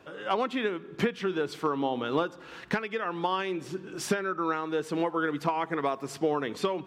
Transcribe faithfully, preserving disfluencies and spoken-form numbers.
I want you to picture this for a moment. Let's kind of get our minds centered around this and what we're going to be talking about this morning. So